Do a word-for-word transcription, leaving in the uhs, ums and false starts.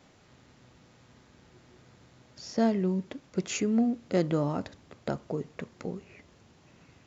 салют почему эдуард такой тупой